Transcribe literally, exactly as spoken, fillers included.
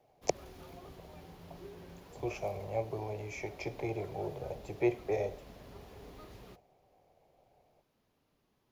слушай, у меня было еще четыре года, а теперь пять.